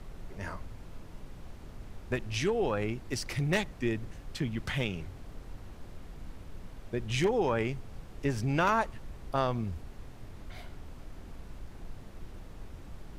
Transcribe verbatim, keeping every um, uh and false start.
now. That joy is connected to your pain. That joy is not um,